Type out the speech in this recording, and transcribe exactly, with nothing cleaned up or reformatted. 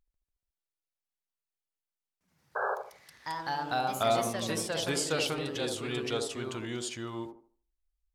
Um, um, this, um, session this session is really just to introduce you